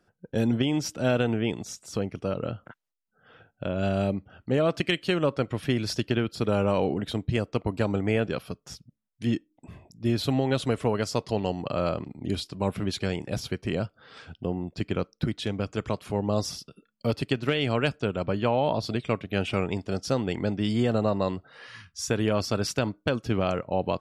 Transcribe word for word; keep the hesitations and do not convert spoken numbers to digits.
En vinst är en vinst, så enkelt är det. Um, men jag tycker det är kul att en profil sticker ut sådär och liksom petar på gammal media, för att vi, det är så många som har ifrågasatt honom um, just varför vi ska ha in S V T. De tycker att Twitch är en bättre plattform. Och jag tycker Dre har rätt i det där. Bara, ja, alltså det är klart att du kan köra en internetsändning, men det ger en annan seriösare stämpel tyvärr av att